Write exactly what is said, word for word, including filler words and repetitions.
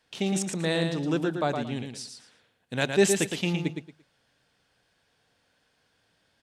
king's command delivered by the eunuchs. And at this the king be-